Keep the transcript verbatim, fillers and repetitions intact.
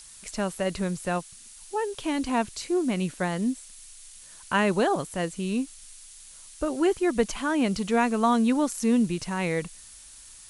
Foxtail said to himself, "One can't have too many friends." "I will," says he, "but with your battalion to drag along you will soon be tired."